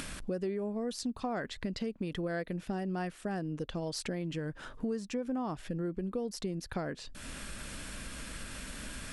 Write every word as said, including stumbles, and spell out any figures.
Whether your horse and cart can take me to where I can find my friend, the tall stranger, who was driven off in Reuben Goldstein's cart.